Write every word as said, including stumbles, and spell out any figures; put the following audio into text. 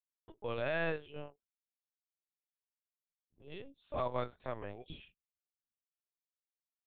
no colégio. E só basicamente.